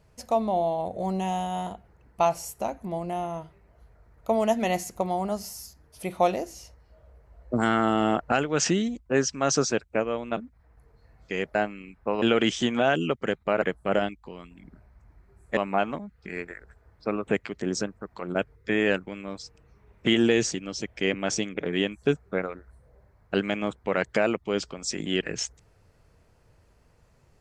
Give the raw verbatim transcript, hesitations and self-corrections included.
Es como una pasta, como una, como unas menes, como unos frijoles. Ah, algo así es más acercado a una que tan todo. El original lo prepara- preparan con a mano, que solo sé que utilizan chocolate, algunos chiles y no sé qué más ingredientes, pero al menos por acá lo puedes conseguir este.